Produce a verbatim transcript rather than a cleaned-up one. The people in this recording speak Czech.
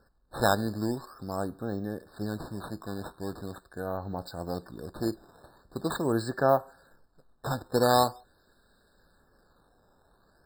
Řádný dluh má úplně jiné finanční riziko než společnost, která ho má třeba velký. Čili toto jsou rizika, která